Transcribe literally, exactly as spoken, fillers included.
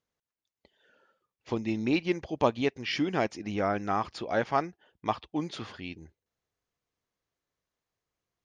Von den Medien propagierten Schönheitsidealen nachzueifern, macht unzufrieden.